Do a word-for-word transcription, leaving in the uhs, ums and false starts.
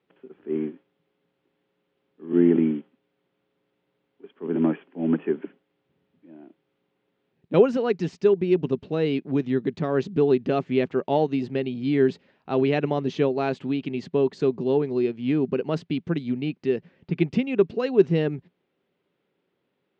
to feed really was probably the most formative. Yeah. Now, what is it like to still be able to play with your guitarist Billy Duffy after all these many years? Uh, we had him on the show last week, and he spoke so glowingly of you, but it must be pretty unique to, to continue to play with him.